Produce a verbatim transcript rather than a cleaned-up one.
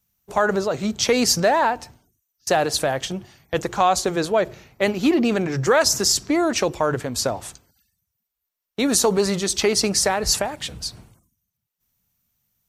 part of his life. He chased that satisfaction at the cost of his wife. And he didn't even address the spiritual part of himself. He was so busy just chasing satisfactions.